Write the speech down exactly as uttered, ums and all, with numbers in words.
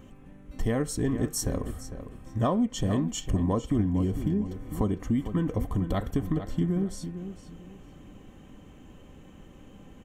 tears in itself. Now we change to module near-field for the treatment of conductive materials.